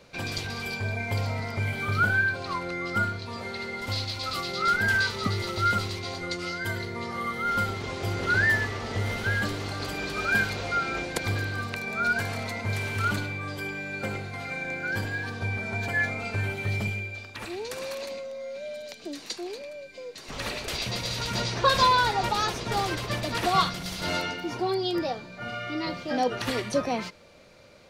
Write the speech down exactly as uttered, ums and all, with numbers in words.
No, it's okay.